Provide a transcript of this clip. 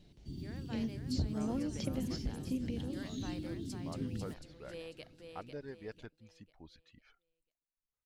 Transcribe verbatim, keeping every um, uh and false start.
Andere werteten sie positiv.